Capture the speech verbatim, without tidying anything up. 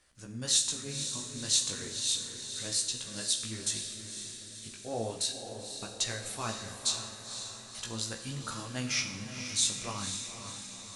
The mystery of mysteries rested on its beauty. It awed but terrified not. It was the incarnation of the sublime.